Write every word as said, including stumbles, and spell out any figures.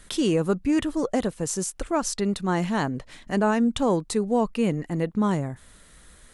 key of a beautiful edifice is thrust into my hand, and I'm told to walk in and admire.